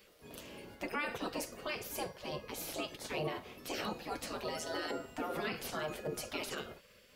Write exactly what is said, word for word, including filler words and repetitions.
The Grow Clock is quite simply a sleep trainer to help your toddlers learn the right time for them to get up.